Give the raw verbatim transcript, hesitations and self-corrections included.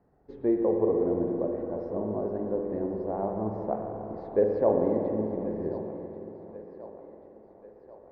Respeito ao programa de qualificação, nós ainda temos a avançar, especialmente no que diz